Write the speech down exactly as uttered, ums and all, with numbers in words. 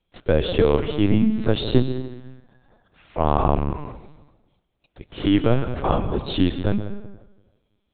Special healing session from the Kiva from the Chi Center.